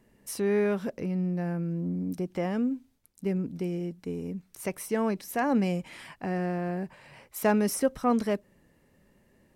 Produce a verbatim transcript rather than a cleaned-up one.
sur une, um, des thèmes, des, des, des sections et tout ça, mais euh, ça me surprendrait